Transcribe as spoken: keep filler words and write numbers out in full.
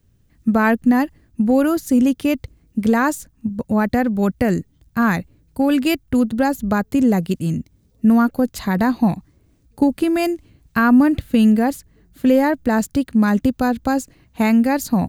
ᱵᱟᱨᱜᱱᱟᱨ borosilicate glass water bottle ᱟᱨ Colgate toothbrush ᱵᱟᱹᱛᱤᱞ ᱞᱟᱹᱜᱤᱫ ᱤᱧ ᱾ ᱱᱚᱣᱟ ᱠᱚ ᱪᱷᱟᱰᱟᱦᱚᱸ, Cookieman ᱟᱢᱚᱱᱰ fingers, ᱯᱷᱞᱮᱭᱟᱨ plastics multipurpose hangers ᱦᱚ